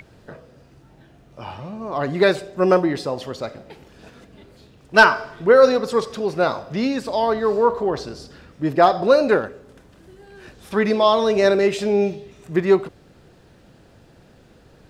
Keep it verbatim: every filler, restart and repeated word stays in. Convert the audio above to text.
Oh, all right, you guys remember yourselves for a second. Now, where are the open source tools now? These are your workhorses. We've got Blender, three D modeling, animation, video.